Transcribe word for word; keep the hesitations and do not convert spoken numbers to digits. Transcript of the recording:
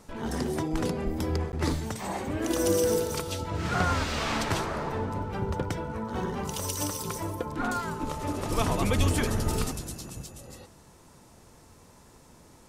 准备好了，准备就绪。